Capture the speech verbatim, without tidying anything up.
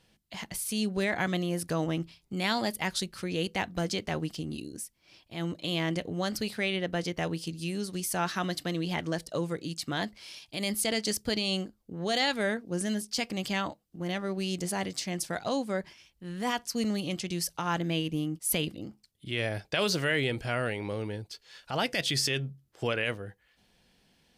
see where our money is going. Now let's actually create that budget that we can use. And, and once we created a budget that we could use, we saw how much money we had left over each month. And instead of just putting whatever was in this checking account whenever we decided to transfer over, that's when we introduced automating saving. Yeah, that was a very empowering moment. I like that you said whatever.